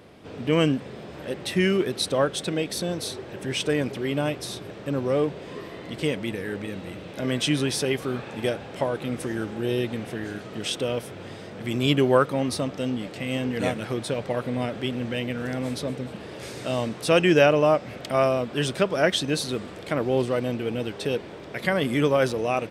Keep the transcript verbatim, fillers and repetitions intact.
Doing at two, it starts to make sense. If you're staying three nights in a row, you can't beat an Airbnb. I mean, it's usually safer. You got parking for your rig and for your, your stuff. If you need to work on something, you can. You're yeah. not in a hotel parking lot beating and banging around on something. Um, so I do that a lot. Uh, there's a couple, actually, this is a kind of rolls right into another tip. I kind of utilize a lot of